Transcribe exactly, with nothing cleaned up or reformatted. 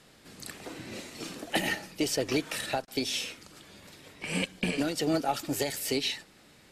Dieser Glück hatte ich neunzehnhundertachtundsechzig